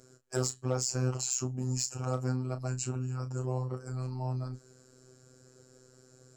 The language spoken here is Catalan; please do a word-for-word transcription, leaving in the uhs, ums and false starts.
Els placers subministraven la majoria de l'or en el món antic.